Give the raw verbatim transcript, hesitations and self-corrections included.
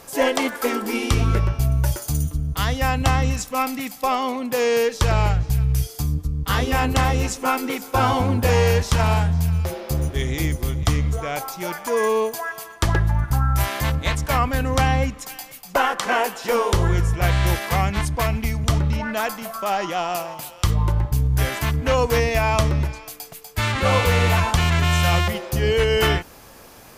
send it for we. I and I is from the foundation. I and I is from the foundation. The evil things that you do, it's coming right back at you. It's like you can't span the wood in the fire. There's no way out, no way out. It's a return.